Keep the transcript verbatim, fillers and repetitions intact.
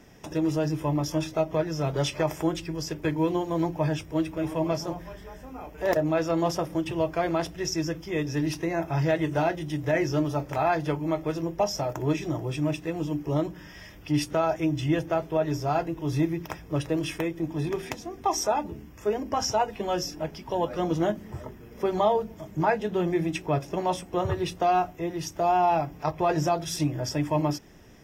Temos as informações que está atualizada. Acho que a fonte que você pegou não, não, não corresponde com a informação. É, mas a nossa fonte local é mais precisa que eles. Eles têm a, a realidade de dez anos atrás, de alguma coisa no passado. Hoje não. Hoje nós temos um plano que está em dia, está atualizado. Inclusive, nós temos feito, inclusive eu fiz ano passado. Foi ano passado que nós aqui colocamos, né? Foi mal, mais de dois mil e vinte e quatro. Então, o nosso plano ele está, ele está atualizado sim, essa informação.